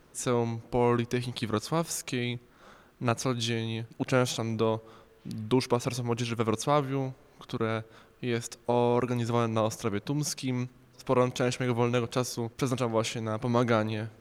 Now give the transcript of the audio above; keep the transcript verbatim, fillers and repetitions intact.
Liceum Politechniki Wrocławskiej. Na co dzień uczęszczam do Duszpasterstwa Młodzieży we Wrocławiu, które jest organizowane na Ostrowie Tumskim. Sporą część mojego wolnego czasu przeznaczam właśnie na pomaganie